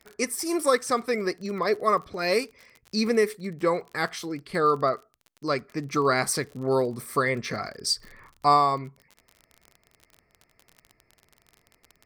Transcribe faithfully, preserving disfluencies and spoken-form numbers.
it seems like something that you might want to play, even if you don't actually care about, like, the Jurassic World franchise. Um,